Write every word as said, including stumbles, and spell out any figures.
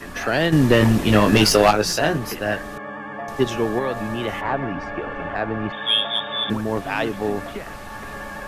trend, then, you know, it makes a lot of sense that digital world, you need to have these skills, and having these more valuable